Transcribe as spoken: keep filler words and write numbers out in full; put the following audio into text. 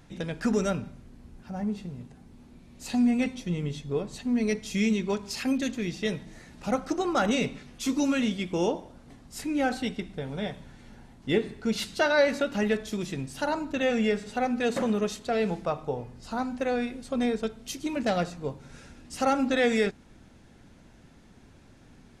그다음에 그분은 하나님이십니다. 생명의 주님이시고 생명의 주인이고 창조주이신 바로 그분만이 죽음을 이기고 승리할 수 있기 때문에 그 십자가에서 달려 죽으신, 사람들에 의해서, 사람들의 손으로 십자가에 못 박고 사람들의 손에 의해서 죽임을 당하시고 사람들에 의해